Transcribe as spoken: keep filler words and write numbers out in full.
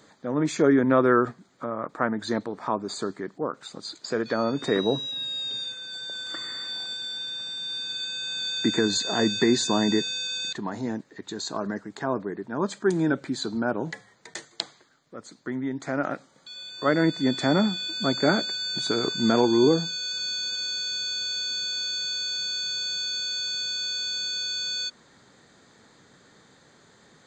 Now let me show you another uh, prime example of how this circuit works. Let's set it down on the table. Because I baselined it to my hand, it just automatically calibrated. Now let's bring in a piece of metal. Let's bring the antenna right underneath the antenna, like that. It's a metal ruler.